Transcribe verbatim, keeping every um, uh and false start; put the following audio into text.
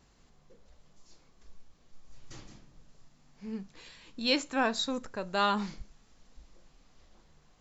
есть твоя шутка да